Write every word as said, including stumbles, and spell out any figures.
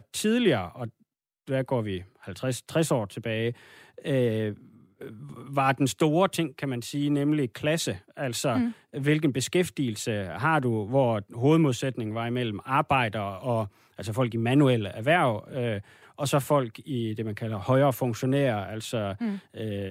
tidligere, og der går vi halvtreds til tres år tilbage, øh, var den store ting, kan man sige, nemlig klasse. Altså, mm. hvilken beskæftigelse har du, hvor hovedmodsætningen var imellem arbejdere og altså folk i manuelle erhverv, øh, og så folk i det, man kalder højere funktionærer, altså mm. øh,